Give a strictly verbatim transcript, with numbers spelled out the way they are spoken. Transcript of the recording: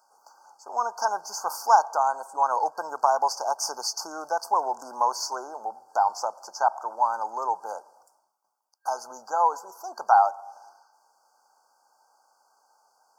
So I want to kind of just reflect on, if you want to open your Bibles to Exodus two, that's where we'll be mostly, and we'll bounce up to chapter one a little bit as we go, as we think about